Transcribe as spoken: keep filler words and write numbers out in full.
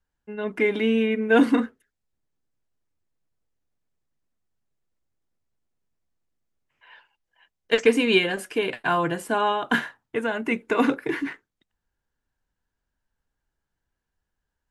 No, qué lindo. Es que si vieras que ahora estaba, estaba en TikTok